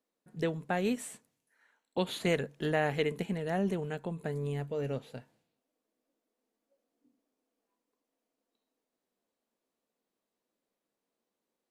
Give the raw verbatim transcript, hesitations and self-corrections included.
de un país o ser la gerente general de una compañía poderosa?